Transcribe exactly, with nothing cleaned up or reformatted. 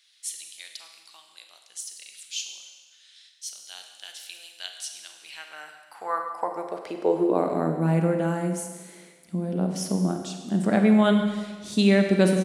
sitting here talking calmly about this today for sure. So that that feeling that, you know, we have a core core group of people who are our ride or dies, who I love so much. And for everyone here, because of